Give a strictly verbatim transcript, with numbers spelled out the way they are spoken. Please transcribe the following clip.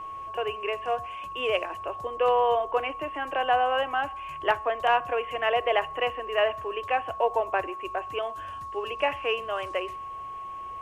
de ingresos y de gastos. Junto con este se han trasladado además las cuentas provisionales de las tres entidades públicas o con participación pública G I noventa y seis